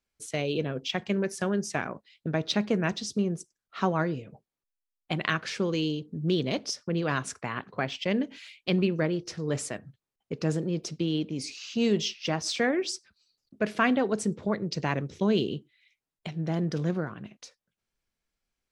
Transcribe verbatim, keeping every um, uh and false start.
say, you know, check in with so-and-so. And by check in, that just means, how are you? And actually mean it when you ask that question and be ready to listen. It doesn't need to be these huge gestures, but find out what's important to that employee and then deliver on it.